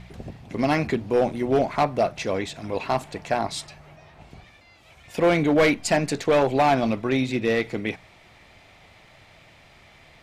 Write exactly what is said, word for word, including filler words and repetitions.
From an anchored boat you won't have that choice and will have to cast. Throwing a weight ten to twelve line on a breezy day can be